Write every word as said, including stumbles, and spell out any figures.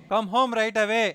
Come home right away.